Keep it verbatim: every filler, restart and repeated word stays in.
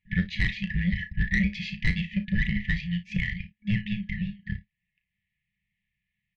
L'occhio cellulare necessità di effettuare le fasi iniziali di ambiente medio.